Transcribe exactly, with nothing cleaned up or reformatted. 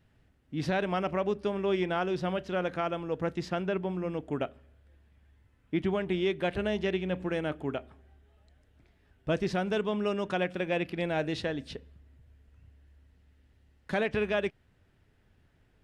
ఈసారి మన ప్రభుత్వంలో ఈ నాలుగు సంవత్సరాల కాలంలో ప్రతి సందర్భంలోనూ కూడా ఇటువంటి ఏ ఘటన జరిగినప్పుడైనా కూడా ప్రతి సందర్భంలోనూ కలెక్టర్ గారికి నేను ఆదేశాలు ఇచ్చాను. కలెక్టర్ గారికి